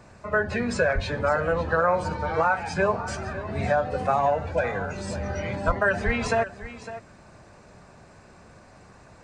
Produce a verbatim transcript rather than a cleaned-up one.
Number two section, our little girls in the black silks, we have the foul players. Number three section.